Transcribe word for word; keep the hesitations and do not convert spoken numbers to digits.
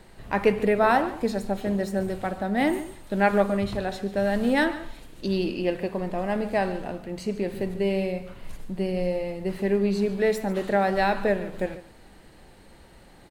Aquest treball que s'està fent des del departament, donar-lo a conèixer a la ciutadania i, i el que comentava una mica al, al principi, el fet de, de, de fer-ho visible és també treballar per, per